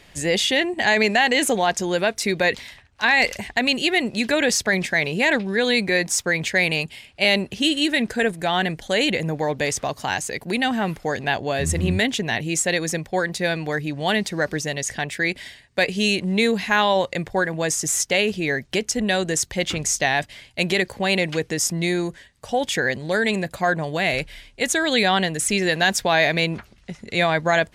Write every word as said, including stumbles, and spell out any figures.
position. I mean, that is a lot to live up to, but I I mean, even you go to spring training. He had a really good spring training, and he even could have gone and played in the World Baseball Classic. We know how important that was, mm-hmm. and he mentioned that. He said it was important to him where he wanted to represent his country, but he knew how important it was to stay here, get to know this pitching staff, and get acquainted with this new culture and learning the Cardinal way. It's early on in the season, and that's why, I mean, you know, I brought up